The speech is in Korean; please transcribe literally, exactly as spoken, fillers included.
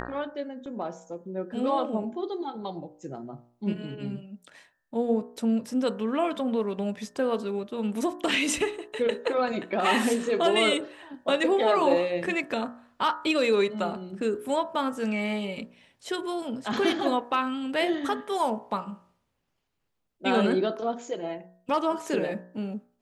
그럴 때는 좀 맛있어. 근데 그거와 오, 건포도맛만 먹진 않아. 응, 응, 응. 음, 오, 정, 진짜 놀라울 정도로 너무 비슷해가지고 좀 무섭다, 이제. 그, 그러니까 이제 뭘 아니, 아니, 어떻게 해야 호불호. 돼? 그니까. 아, 이거, 이거 있다. 음. 그, 붕어빵 중에 슈붕, 슈크림 붕어빵 대 팥붕어빵. 나는 이거는? 이것도 확실해. 나도 확실해. 확실해. 응.